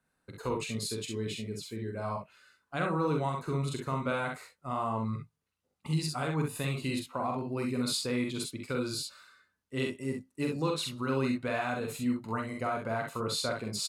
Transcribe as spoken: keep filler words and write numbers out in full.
the coaching situation gets figured out. I don't really want Coombs to come back. Um, he's, I would think he's probably going to stay just because it, it, it looks really bad if you bring a guy back for a second